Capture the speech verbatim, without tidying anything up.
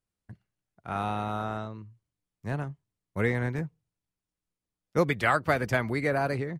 Um, you know, what are you going to do? It'll be dark by the time we get out of here.